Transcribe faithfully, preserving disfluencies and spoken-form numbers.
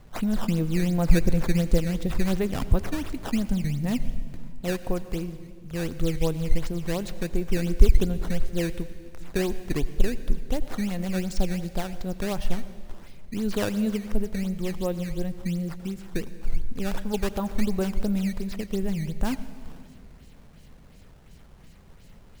Tinha assim, eu vi umas referências na internet, achei mais legal. Pode ser uma fitinha também, né? Aí eu cortei duas bolinhas aqui nos olhos, cortei T N T, porque eu não tinha feltro, feltro preto, até tinha, né? Mas não sabia onde estava, então até eu achar. E os olhinhos eu vou fazer também duas bolinhas branquinhas de feltro. Eu acho que eu vou botar um fundo branco também, não tenho certeza ainda, tá?